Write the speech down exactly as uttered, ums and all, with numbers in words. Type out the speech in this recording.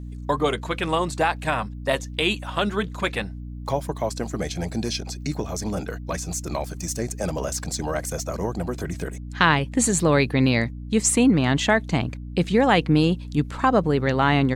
or go to quicken loans dot com. That's eight hundred Quicken. Call for cost information and conditions. Equal housing lender. Licensed in all fifty states. N M L S Consumer Access dot org, number thirty thirty. Hi, this is Lori Grenier. You've seen me on Shark Tank. If you're like me, you probably rely on your